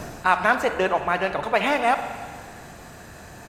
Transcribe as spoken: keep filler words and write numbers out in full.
อาบน้ำเสร็จเดินออกมาเดินกลับเข้าไปแห้งแล้ว